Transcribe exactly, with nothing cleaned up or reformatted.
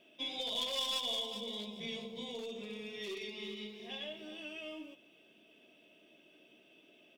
الله بضر